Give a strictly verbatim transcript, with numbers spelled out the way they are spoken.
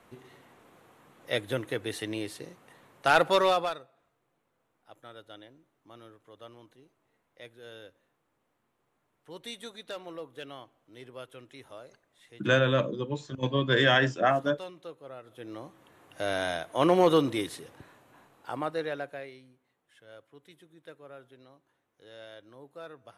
একজনকে বেছে নিয়েছে। তারপরও আবার আপনারা জানেন মাননীয় প্রধানমন্ত্রী এক প্রতিযোগিতামূলক যেন নির্বাচনটি হয় সেই তদন্ত করার জন্য অনুমোদন দিয়েছে। আমাদের এলাকায় এই প্রতিযোগিতা করার জন্য নৌকার